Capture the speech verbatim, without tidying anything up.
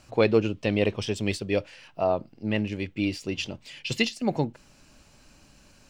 koje dođu do te mjere, kao što recimo isto bio uh, Manage V P i slično. Što se tiče recimo